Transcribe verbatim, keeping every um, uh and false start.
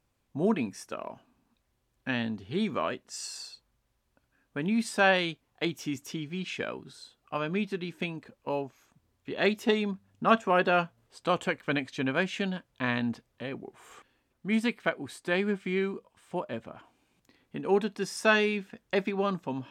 Morningstar. And he writes, when you say eighties T V shows, I immediately think of The A-Team, Knight Rider, Star Trek The Next Generation, and Airwolf. Music that will stay with you forever. In order to save everyone from